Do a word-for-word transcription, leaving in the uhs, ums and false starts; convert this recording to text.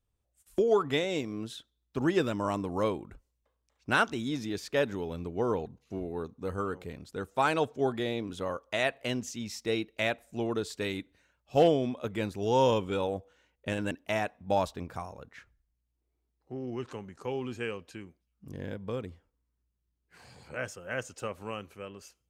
four games, three of them are on the road. It's not the easiest schedule in the world for the Hurricanes. Their final four games are at N C State, at Florida State, home against Louisville, and then at Boston College. Ooh, it's going to be cold as hell, too. Yeah, buddy. That's a, that's a tough run, fellas.